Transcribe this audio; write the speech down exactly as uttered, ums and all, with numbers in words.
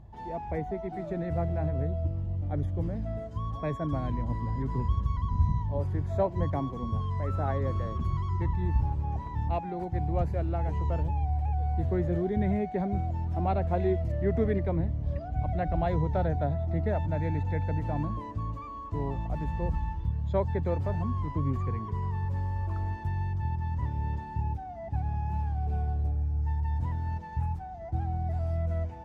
कि अब पैसे के पीछे नहीं भागना है भाई। अब इसको मैं पैसन बना लिया हूँ अपना यूट्यूब, और सिर्फ शौक में काम करूँगा, पैसा आए या जाए। क्योंकि आप लोगों की दुआ से अल्लाह का शुक्र है कि कोई ज़रूरी नहीं है कि हम हमारा खाली यूट्यूब इनकम है, अपना कमाई होता रहता है। ठीक है, अपना रियल इस्टेट का भी काम है, तो अब इसको शौक के तौर पर हम यूट्यूब यूज़ करेंगे।